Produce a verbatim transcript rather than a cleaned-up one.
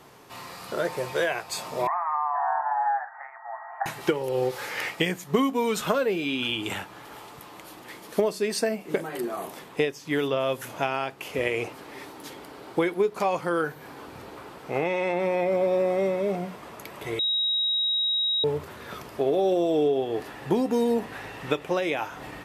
Look at that. Wow. It's Boo Boo's honey. Come on, see, say? It's my love. It's your love. Okay. We, we'll call her... Oh, okay. Oh, Boo Boo the player.